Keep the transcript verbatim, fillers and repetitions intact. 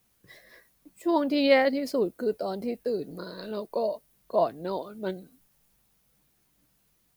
ช่วงที่แย่ที่สุดคือตอนที่ตื่นมาแล้วก็ก่อนนอนมัน